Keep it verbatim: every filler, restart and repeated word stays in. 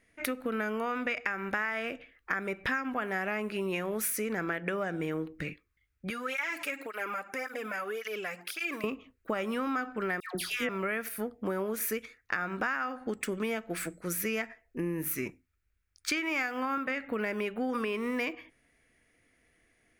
tu kuna ng'ombe ambaye amepambwa na rangi nyeusi na madoa meupe. Juu yake kuna mapembe mawili, lakini kwa nyuma kuna mkia mrefu mweusi ambao hutumia kufukuzia nzi. Chini ya ng'ombe kuna miguu minne